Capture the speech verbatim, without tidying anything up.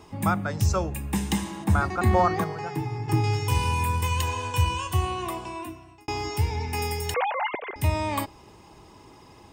Bát đánh sâu màng carbon nha mọi người.